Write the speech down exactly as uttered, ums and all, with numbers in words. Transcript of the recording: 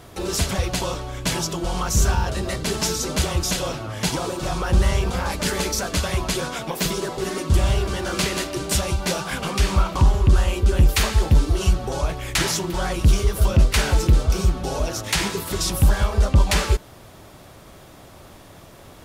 This paper, pistol on my side, and that bitch is a gangster. Y'all ain't got my name, high critics, I thank ya. My feet up in the game, and I'm in it to take ya. I'm in my own lane, you ain't fucking with me, boy. This one right here for the cons of the D-boys. Either fix your frown up or